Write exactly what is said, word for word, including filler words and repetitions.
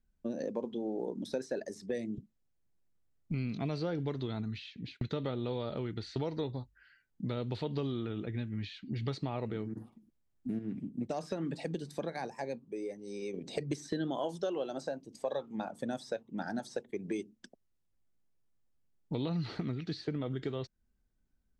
برضو مسلسل اسباني. امم انا زيك برضو، يعني مش مش متابع اللي هو قوي، بس برضو ب- ب- بفضل الاجنبي، مش مش بسمع عربي قوي. مم. مم. انت اصلا بتحب تتفرج على حاجه ب... يعني بتحب السينما افضل، ولا مثلا تتفرج مع في نفسك مع نفسك في البيت؟ والله ما نزلتش السينما قبل كده اصلا.